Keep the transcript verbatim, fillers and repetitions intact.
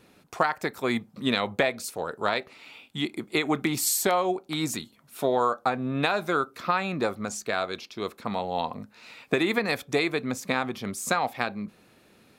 practically, you know, begs for it, right? It would be so easy for another kind of Miscavige to have come along that even if David Miscavige himself hadn't